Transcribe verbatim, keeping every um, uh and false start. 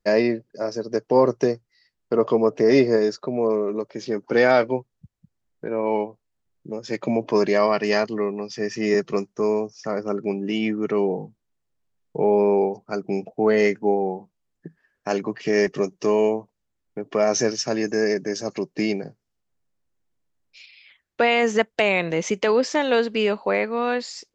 a ir a hacer deporte, pero como te dije, es como lo que siempre hago, pero no sé cómo podría variarlo, no sé si de pronto sabes algún libro o algún juego, algo que de pronto me pueda hacer salir de, de esa rutina. Pues depende. Si te gustan los videojuegos,